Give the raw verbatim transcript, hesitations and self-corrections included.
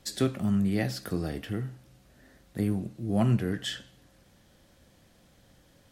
stood on the escalator. They wondered